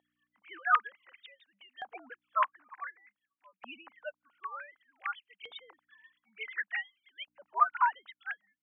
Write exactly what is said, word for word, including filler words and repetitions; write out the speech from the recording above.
Do all the sisters would do nothing but sulk in corners, while Beauty swept the floors and washed the dishes, and did her best to make the poor cottage pleasant.